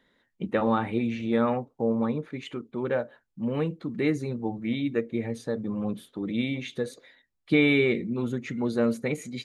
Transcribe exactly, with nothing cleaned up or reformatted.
Então, uma região com uma infraestrutura muito desenvolvida, que recebe muitos turistas, que nos últimos anos tem se